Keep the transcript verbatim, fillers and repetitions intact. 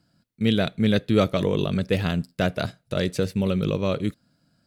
millä, millä työkaluilla me tehdään tätä, tai itse asiassa molemmilla on vaan yksi